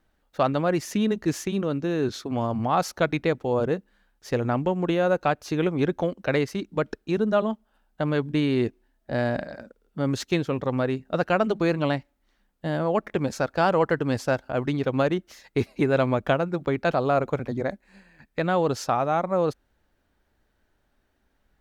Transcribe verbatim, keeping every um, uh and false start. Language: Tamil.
ஸோ அந்த மாதிரி சீனுக்கு சீன் வந்து சும்மா மாஸ் காட்டிகிட்டே போவார். சில நம்ப முடியாத காட்சிகளும் இருக்கும் கடைசி. பட் இருந்தாலும் நம்ம எப்படி மிஸ்கின் சொல்கிற மாதிரி அதை கடந்து போயிருங்களேன், ஓட்டட்டுமே சார், கார் ஓட்டட்டுமே சார் அப்படிங்கிற மாதிரி இதை நம்ம கடந்து போயிட்டால் நல்லாயிருக்கும்னு நினைக்கிறேன். ஏன்னா ஒரு சாதாரண ஒரு